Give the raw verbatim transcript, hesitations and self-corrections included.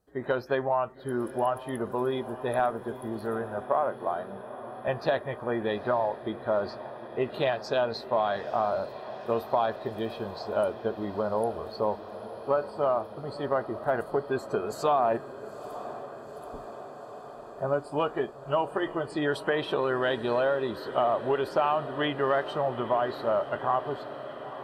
because they want to want you to believe that they have a diffuser in their product line, and technically they don't, because it can't satisfy uh, those five conditions uh, that we went over. So let's uh, let me see if I can kind of put this to the side, and let's look at no frequency or spatial irregularities. Uh, would a sound redirectional device uh, accomplish